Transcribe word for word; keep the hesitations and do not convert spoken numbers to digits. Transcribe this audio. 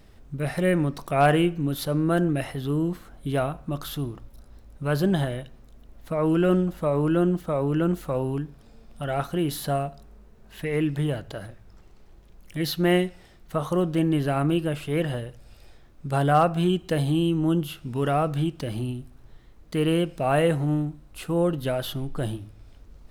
बहर मुतक़ारिब मुसम्मन महज़ूफ़ या मकसूर। वज़न है फ़अूलन फ़अूलन फ़अूलन फ़अूल और आखिरी हिस्सा फ़ेल भी आता है। इसमें फ़खरुद्दीन निज़ामी का शेर है, भला भी तहीं मुझ बुरा भी तहीं, तेरे पाए हूँ छोड़ जासूं कहीं।